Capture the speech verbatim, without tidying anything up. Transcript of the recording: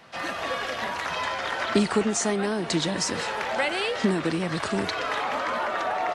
You couldn't say no to Joseph. Ready? Nobody ever could.